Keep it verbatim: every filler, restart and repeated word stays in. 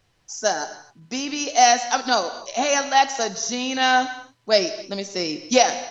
B B S, oh, no, hey Alexa, Gina, wait, let me see. Yeah,